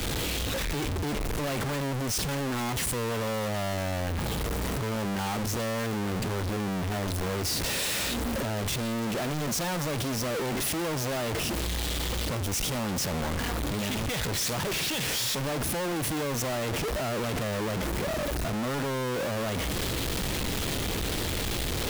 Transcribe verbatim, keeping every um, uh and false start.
It, it, like when he's turning off the little, uh, little knobs there and we're doing Hal's voice uh, change, I mean, it sounds like he's like, it feels like, like he's killing someone, you know? It's like, it like fully feels like, uh, like a, like a, a murder, or like,